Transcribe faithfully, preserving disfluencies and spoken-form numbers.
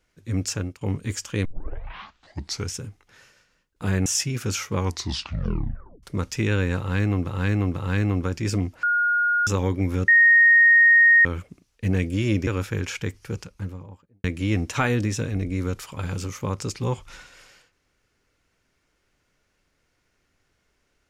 im Zentrum Extremprozesse. Ein massives schwarzes Loch. Materie ein und ein und ein und bei diesem Saugen wird Energie, die im Feld steckt, wird einfach auch Energie, ein Teil dieser Energie wird frei, also schwarzes Loch.